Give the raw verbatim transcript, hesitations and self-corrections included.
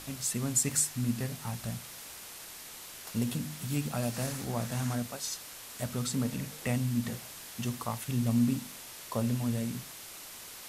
Point seven six metre आता है, लेकिन ये आ जाता है वो आता है हमारे पास अप्रोक्सीमेटली टेन मीटर, जो काफ़ी लंबी कॉलम हो जाएगी।